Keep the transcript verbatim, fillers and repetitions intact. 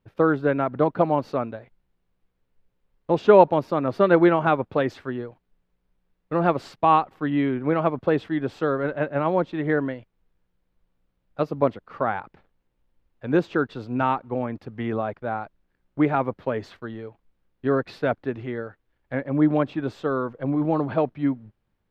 Thursday night, but don't come on Sunday. Don't show up on Sunday. On Sunday, we don't have a place for you. We don't have a spot for you. We don't have a place for you to serve. And, and I want you to hear me. That's a bunch of crap. And this church is not going to be like that. We have a place for you. You're accepted here. And, and we want you to serve. And we want to help you